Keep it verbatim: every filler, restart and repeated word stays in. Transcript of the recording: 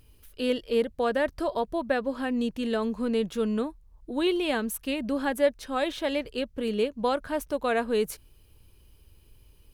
F L এর পদার্থ অপব্যবহার নীতি লঙ্ঘনের জন্য উইলিয়ামসকে দুহাজার ছয় সালের এপ্রিলে বরখাস্ত করা হয়েছিল।